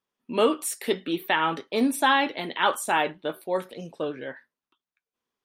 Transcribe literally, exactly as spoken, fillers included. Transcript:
Moats could be found inside and outside the fourth enclosure.